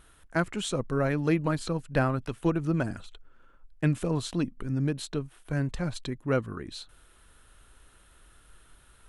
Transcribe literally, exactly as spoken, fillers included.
After supper I laid myself down at the foot of the mast, and fell asleep in the midst of fantastic reveries.